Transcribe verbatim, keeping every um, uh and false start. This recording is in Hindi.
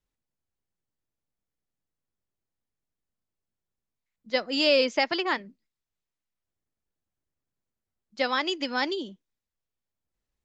जब ये सैफ अली खान। जवानी दीवानी।